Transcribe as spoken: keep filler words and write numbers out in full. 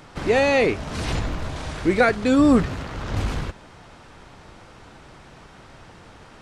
Yay! We got dude!